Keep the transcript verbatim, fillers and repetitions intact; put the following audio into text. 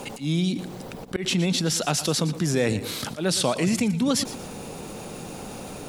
e pertinente à situação do P I S R. Olha só, existem duas